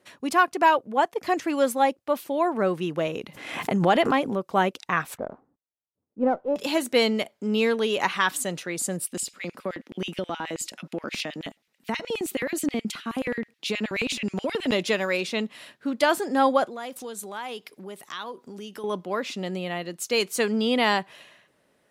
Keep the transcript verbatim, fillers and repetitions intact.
We talked about what the country was like before Roe v. Wade and what it might look like after. You know, it has been nearly a half century since the Supreme Court legalized abortion. That means there is an entire generation, more than a generation, who doesn't know what life was like without legal abortion in the United States. So, Nina,